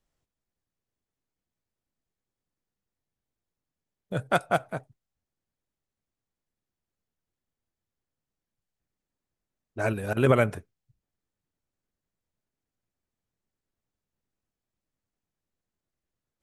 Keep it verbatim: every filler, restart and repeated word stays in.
Dale, dale para adelante.